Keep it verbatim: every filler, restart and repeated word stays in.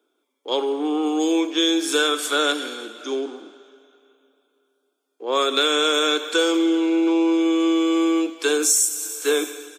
والرجز فاهجر ولا تمنن تستكبر